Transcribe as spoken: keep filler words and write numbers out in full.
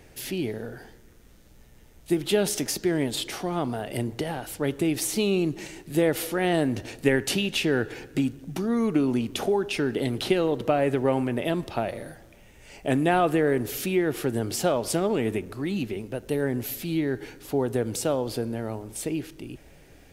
fear. They've just experienced trauma and death, right? They've seen their friend, their teacher, be brutally tortured and killed by the Roman Empire. And now they're in fear for themselves. Not only are they grieving, but they're in fear for themselves and their own safety.